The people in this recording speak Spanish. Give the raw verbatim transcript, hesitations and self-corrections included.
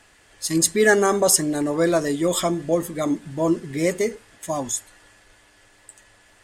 Se inspiran ambas en la novela de Johann Wolfgang von Goethe, "Faust".